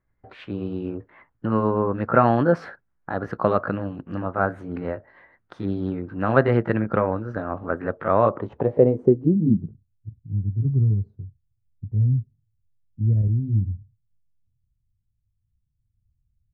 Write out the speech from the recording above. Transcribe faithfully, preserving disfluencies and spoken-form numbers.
no micro-ondas. Aí você coloca num- numa vasilha que não vai derreter no micro-ondas, né? Uma vasilha própria, de preferência de vidro. Um vidro grosso, entende? E aí,